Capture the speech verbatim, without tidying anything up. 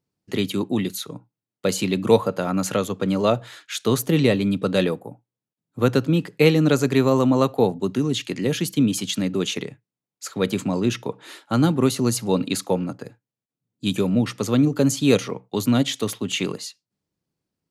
третью улицу. По силе грохота она сразу поняла, что стреляли неподалеку. В этот миг Эллен разогревала молоко в бутылочке для шестимесячной дочери. Схватив малышку, она бросилась вон из комнаты. Ее муж позвонил консьержу узнать, что случилось.